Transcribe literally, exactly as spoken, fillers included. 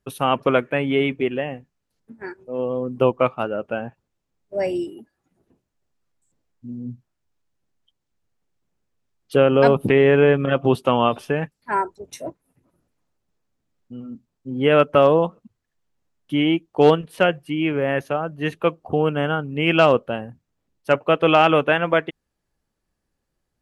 तो सांप को लगता है यही पी ले, हाँ। तो धोखा खा जाता है। वही। हम्म, चलो अब। फिर मैं पूछता हूँ आपसे। हाँ, पूछो। हम्म, ये बताओ कि कौन सा जीव है ऐसा जिसका खून है ना नीला होता है। सबका तो लाल होता है ना, बट